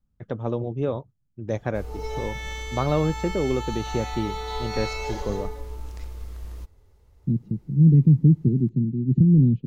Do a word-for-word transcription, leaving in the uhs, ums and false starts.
একটা ভালো মুভিও দেখার আর কি। তো বাংলা মুভির চাইতে ওগুলোতে বেশি আর কি ইন্টারেস্ট ফিল করবা। আচ্ছা আচ্ছা, না দেখা হয়েছে রিসেন্টলি রিসেন্টলি না